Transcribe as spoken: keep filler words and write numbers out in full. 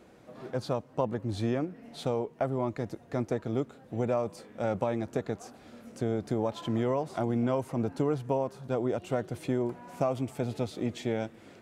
It's a public museum, so everyone can, can take a look without uh, buying a ticket to, to watch the murals. And we know from the tourist board that we attract a few thousand visitors each year